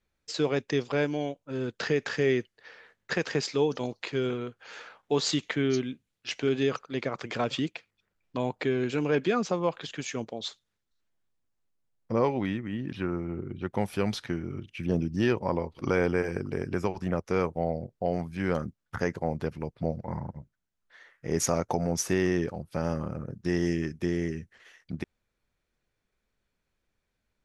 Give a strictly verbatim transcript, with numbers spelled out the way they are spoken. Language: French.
Ça aurait été vraiment euh, très, très, très, très slow. Donc, euh, aussi que je peux dire les cartes graphiques. Donc, euh, j'aimerais bien savoir qu'est-ce que tu en penses. Alors oui, oui, je, je confirme ce que tu viens de dire. Alors, les, les, les, les ordinateurs ont, ont vu un très grand développement, hein. Et ça a commencé, enfin, des, des,